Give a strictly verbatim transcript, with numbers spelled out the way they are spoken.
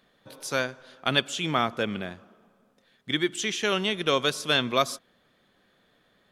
Otce a nepřijímáte mne. Kdyby přišel někdo ve svém vlastním